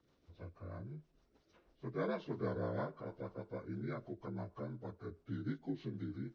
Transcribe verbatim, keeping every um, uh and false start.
Katakan, saudara-saudara, kata-kata ini aku kenakan pada diriku sendiri